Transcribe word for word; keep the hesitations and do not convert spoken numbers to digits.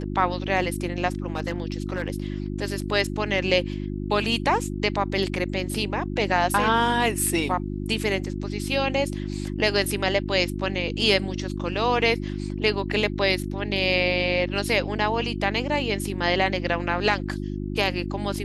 pavos reales tienen las plumas de muchos colores. Entonces puedes ponerle bolitas de papel crepe encima, pegadas en Ay, sí. pa- diferentes posiciones. Luego encima le puedes poner, y de muchos colores. Luego que le puedes poner, no sé, una bolita negra y encima de la negra una blanca, que haga como si